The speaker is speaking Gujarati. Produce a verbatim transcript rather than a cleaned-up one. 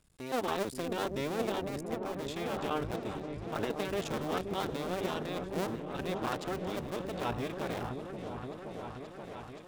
વાયુસેના દેવયાની સ્થિતિ વિશે અજાણ હતી અને તેણે શરૂઆતમાં દેવયાને ઊંઘ અને પાછળથી મૃત જાહેર કર્યા.